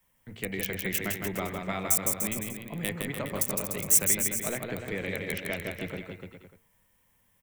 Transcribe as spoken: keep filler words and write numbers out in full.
Kérdésekre is megpróbálunk választ kapni, amelyek a mi tapasztalataink szerint a legtöbb félreértést keltették.